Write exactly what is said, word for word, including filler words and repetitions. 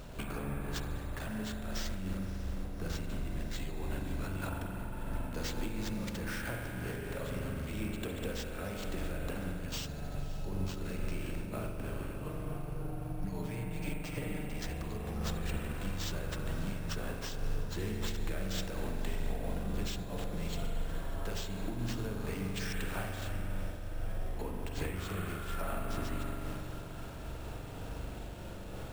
Kann es passieren, dass sich die Dimensionen überlappen, dass Wesen aus der Schattenwelt auf ihrem Weg durch das Reich der Verdammnis unsere Gegenwart berühren? Nur wenige kennen diese Brücken zwischen dem Diesseits und dem Jenseits. Selbst Geister und Dämonen wissen oft nicht, dass sie unsere Welt streichen und welcher Gefahr sie sich